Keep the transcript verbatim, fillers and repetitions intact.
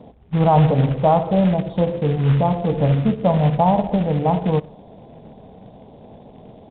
Durante l'estate l'accesso è limitato per tutta una parte del lato